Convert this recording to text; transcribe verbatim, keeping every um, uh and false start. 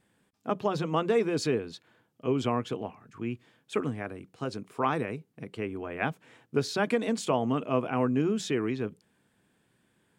A pleasant Monday this is. Ozarks at Large. We certainly had a pleasant Friday at K U A F, the second installment of our new series of